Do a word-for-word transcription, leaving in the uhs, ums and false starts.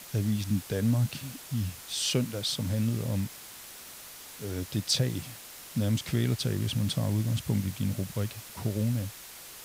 Avisen Danmark i søndags, som handlede om øh, det tag, nærmest kvælertag, hvis man tager udgangspunkt i din rubrik corona.